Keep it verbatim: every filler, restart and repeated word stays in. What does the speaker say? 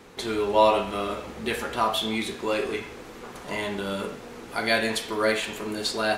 to a lot of uh, different types of music lately, and uh, I got inspiration from this last